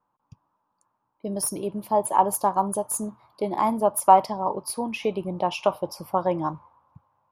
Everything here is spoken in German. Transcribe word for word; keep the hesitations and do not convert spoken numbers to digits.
Wir müssen ebenfalls alles daransetzen, den Einsatz weiterer ozonschädigender Stoffe zu verringern.